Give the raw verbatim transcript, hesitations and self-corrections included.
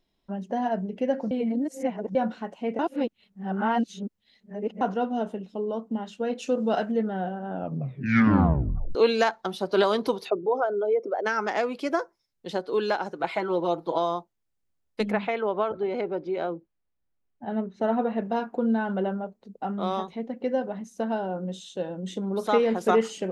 عملتها قبل كده، كنت لسه هديها محتحته معلش، هضربها في الخلاط مع شويه شوربه قبل ما تقول لا، مش هتقول لو انتوا بتحبوها ان هي تبقى ناعمه قوي كده، مش هتقول لا، هتبقى حلوه برضو. اه فكره مم. حلوه برضو يا هبه دي قوي. انا بصراحه بحبها تكون ناعمه، لما بتبقى اه محتحته كده بحسها مش مش الملوخيه صح صح الفريش